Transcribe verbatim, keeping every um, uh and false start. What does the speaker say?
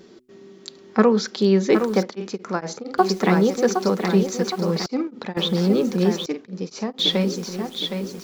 Русский язык для третьеклассников, страница сто тридцать восемь, упражнение двести пятьдесят шесть.